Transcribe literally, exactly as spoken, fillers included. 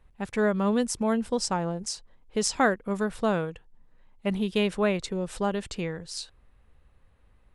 After a moment's mournful silence, his heart overflowed, and he gave way to a flood of tears.